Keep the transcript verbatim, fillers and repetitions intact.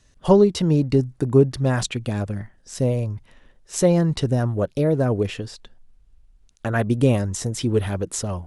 Wholly to me did the good master gather, saying, Say unto them whate'er thou wishest. And I began, since he would have it so.